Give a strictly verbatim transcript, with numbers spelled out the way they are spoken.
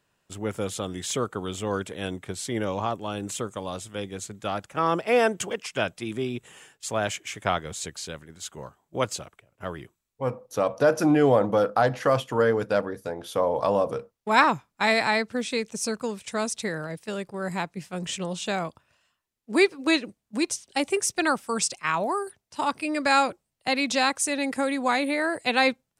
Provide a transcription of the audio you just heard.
with us on the Circa Resort and Casino Hotline, circa las vegas dot com and twitch.tv slash Chicago six seventy The Score. What's up, Kevin? How are you? What's up? That's a new one, but I trust Ray with everything, so I love it. Wow. I, I appreciate the circle of trust here. I feel like we're a happy, functional show. We've, we, we, I think, spent our first hour talking about Eddie Jackson and Cody Whitehair, and I